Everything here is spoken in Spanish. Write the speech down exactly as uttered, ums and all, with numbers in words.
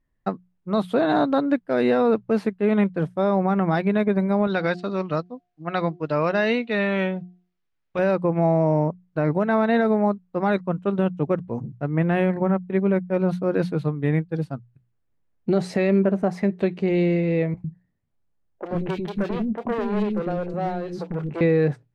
Ah, no suena tan descabellado después de que hay una interfaz humano-máquina que tengamos en la cabeza todo el rato, como una computadora ahí que pueda como, de alguna manera, como tomar el control de nuestro cuerpo. También hay algunas películas que hablan sobre eso y son bien interesantes. No sé, en verdad siento que como que quitaría un poco de mérito, la verdad, eso, porque